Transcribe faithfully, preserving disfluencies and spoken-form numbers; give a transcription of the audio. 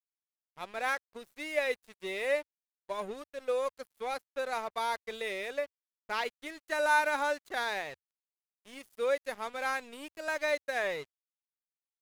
हमरा खुशी अछि जे बहुत लोक स्वस्थ रहबाक लेल साइकिल चला रहल छथि। ई सोचि हमरा नीक लगैत अछि।